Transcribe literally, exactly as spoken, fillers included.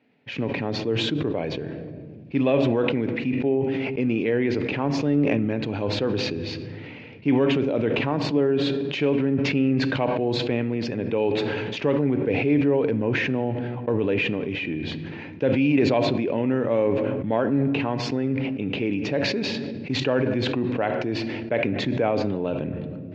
National Counselor Supervisor. He loves working with people in the areas of counseling and mental health services. He works with other counselors, children, teens, couples, families, and adults struggling with behavioral, emotional, or relational issues. David is also the owner of Martin Counseling in Katy, Texas. He started this group practice back in two thousand eleven.